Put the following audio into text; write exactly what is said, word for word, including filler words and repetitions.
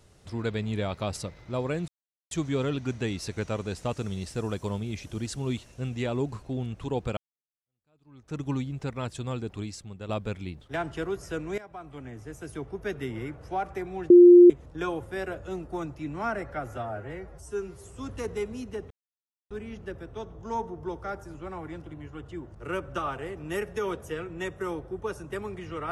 pentru revenire acasă. Laurențiu Viorel Gâdei, secretar de stat în Ministerul Economiei și Turismului, în dialog cu un tur operator în cadrul Târgului Internațional de Turism de la Berlin. Le-am cerut să nu-i abandoneze, să se ocupe de ei. Foarte mulți le oferă în continuare cazare. Sunt sute de mii de turiști de pe tot globul blocați în zona Orientului Mijlociu. Răbdare, nervi de oțel, ne preocupă, suntem îngrijorați.